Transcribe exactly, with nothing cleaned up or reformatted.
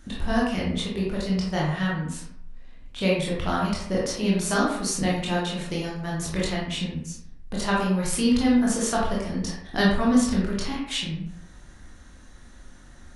Perkin should be put into their hands. James replied that he himself was no judge of the young man's pretensions, but having received him as a supplicant and promised him protection,